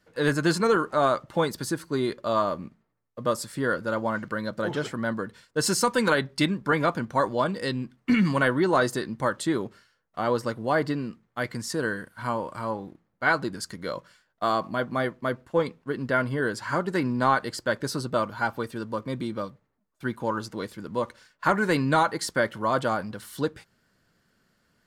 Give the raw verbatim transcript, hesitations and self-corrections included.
There's, there's another uh, point specifically um, about Saphira that I wanted to bring up that okay. I just remembered. This is something that I didn't bring up in part one, and when I realized it in part two, I was like, why didn't I consider how how badly this could go? Uh, my, my, my point written down here is, how do they not expect, this was about halfway through the book, maybe about three quarters of the way through the book, how do they not expect Raj Aten to flip